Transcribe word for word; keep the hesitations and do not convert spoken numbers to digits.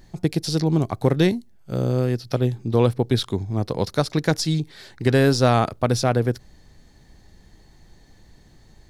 piky tečka cé zet lomeno akordy, je to tady dole v popisku na to odkaz klikací, kde za padesát devět